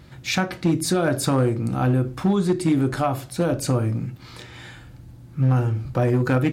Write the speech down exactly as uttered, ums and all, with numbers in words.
Shakti zu erzeugen, alle positive Kraft zu erzeugen. Bei Yoga